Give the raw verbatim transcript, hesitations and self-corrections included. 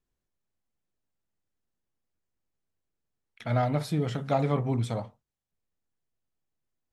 انا عن نفسي بشجع ليفربول بصراحه.